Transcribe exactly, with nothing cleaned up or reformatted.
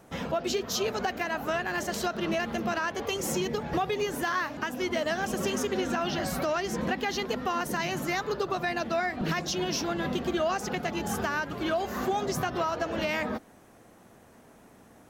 O objetivo da caravana nessa sua primeira temporada tem sido mobilizar as lideranças, sensibilizar os gestores para que a gente possa, a exemplo do governador Ratinho Júnior, que criou a Secretaria de Estado, criou o Fundo Estadual da Mulher,